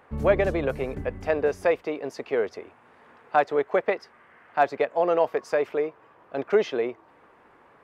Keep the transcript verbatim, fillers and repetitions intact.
We're going to be looking at tender safety and security, how to equip it, how to get on and off it safely, and crucially,